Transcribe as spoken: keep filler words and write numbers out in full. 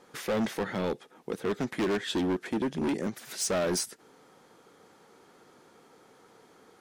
her friend for help. With her computer, she repeatedly emphasized